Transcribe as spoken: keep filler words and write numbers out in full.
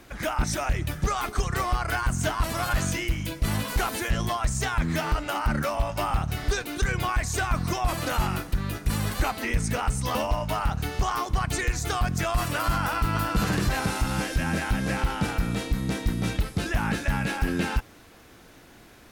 Кажи, прокурора запроси, там жилося гонорова, ти тримайся годна, каб не згасла ова, балбачиш щоденно.